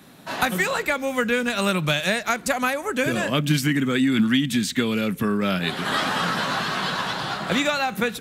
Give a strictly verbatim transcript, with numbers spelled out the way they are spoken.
I feel like I'm overdoing it a little bit. Am I overdoing no, it? I'm just thinking about you and Regis going out for a ride. Have you got that picture?